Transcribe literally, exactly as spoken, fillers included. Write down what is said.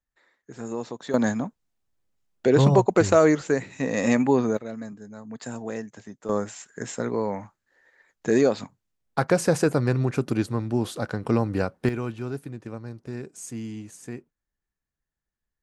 esas dos opciones, ¿no? Pero es un poco Ok. pesado irse en bus de realmente, ¿no? Muchas vueltas y todo, es, es algo tedioso. Acá se hace también mucho turismo en bus, acá en Colombia, pero yo definitivamente sí sé